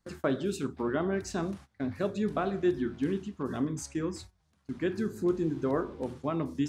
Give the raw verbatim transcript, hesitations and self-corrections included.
Certified User Programmer exam can help you validate your Unity programming skills to get your foot in the door of one of these